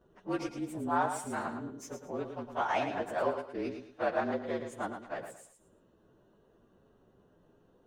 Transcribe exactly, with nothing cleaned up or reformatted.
wurde diese Maßnahmen sowohl vom Verein als auch durch Fördermittel des Landkreises